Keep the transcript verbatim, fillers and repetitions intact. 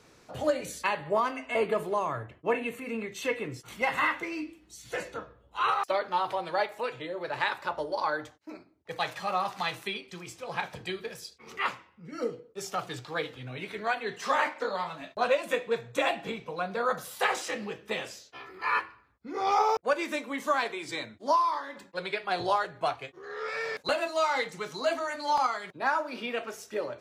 Place add one egg of lard. What are you feeding your chickens? You happy, sister? Ah! Starting off on the right foot here with a half cup of lard. Hmm. If I cut off my feet, do we still have to do this? This stuff is great, you know. You can run your tractor on it. What is it with dead people and their obsession with this? What do you think we fry these in? Lard! Let me get my lard bucket. Lemon lards with liver and lard. Now we heat up a skillet.